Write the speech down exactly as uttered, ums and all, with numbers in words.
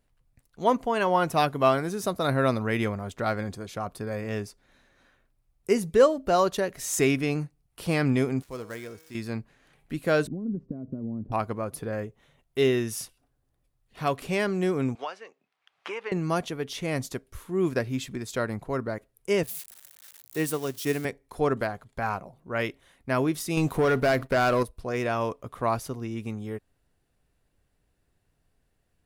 One point I want to talk about, and this is something I heard on the radio when I was driving into the shop today, is, is Bill Belichick saving Cam Newton for the regular season? Because one of the stats I want to talk about today is how Cam Newton wasn't given much of a chance to prove that he should be the starting quarterback if there's a legitimate quarterback battle, right? Now, we've seen quarterback battles played out across the league in years.